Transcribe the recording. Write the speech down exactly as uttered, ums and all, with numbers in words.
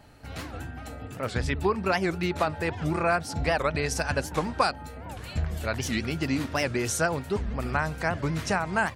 Prosesi pun berakhir di Pantai Puran Segara, desa adat setempat. Tradisi ini jadi upaya desa untuk menangkal bencana.